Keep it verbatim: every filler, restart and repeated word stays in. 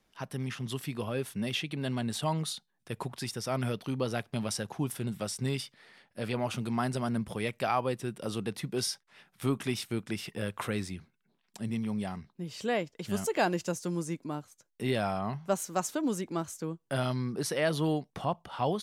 hat er mir schon so viel geholfen. Ne? Ich schicke ihm dann meine Songs, der guckt sich das an, hört drüber, sagt mir, was er cool findet, was nicht. Äh, wir haben auch schon gemeinsam an einem Projekt gearbeitet. Also der Typ ist wirklich, wirklich äh, crazy in den jungen Jahren. Nicht schlecht. Ich ja. wusste gar nicht, dass du Musik machst. Ja. Was, was für Musik machst du? Ähm, ist eher so Pop, House.